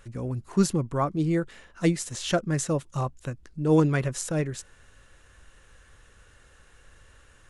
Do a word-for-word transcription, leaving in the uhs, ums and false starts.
ago when Kuzma brought me here, I used to shut myself up that no one might have sight or